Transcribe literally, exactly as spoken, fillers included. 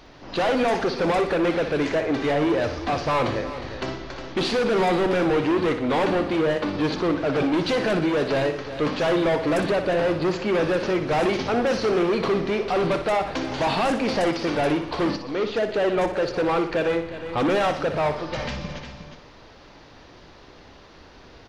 Child lock इस्तेमाल करने का तरीका इंतहाई आसान है। पिछले दरवाजों में मौजूद एक नॉब होती है जिसको अगर नीचे कर दिया जाए तो चाइल्ड लॉक लग जाता है, जिसकी वजह से गाड़ी अंदर से नहीं खुलती, अलबत्ता बाहर की साइड से गाड़ी खुल। हमेशा चाइल्ड लॉक का इस्तेमाल करें। हमें आपका तहफ़्फ़ुज़